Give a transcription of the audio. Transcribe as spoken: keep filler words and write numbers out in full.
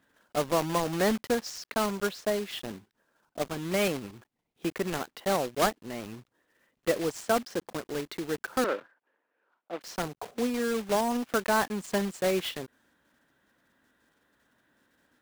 of a momentous conversation, of a name, he could not tell what name, that was subsequently to recur, of some queer, long-forgotten sensation.